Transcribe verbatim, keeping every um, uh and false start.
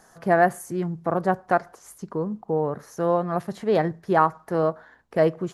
che avessi un progetto artistico in corso, non lo facevi al piatto che hai cui